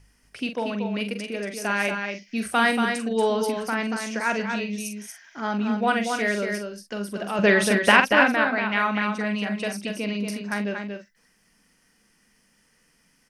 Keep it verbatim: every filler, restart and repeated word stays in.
people, when you make it to the other side, you find the tools, you find the strategies, um, you want to share those those with others. So that's where I'm at right now in my journey. I'm just beginning to kind of